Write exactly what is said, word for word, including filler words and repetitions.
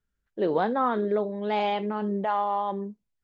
หรือว่านอนโรงแรมนอนดอม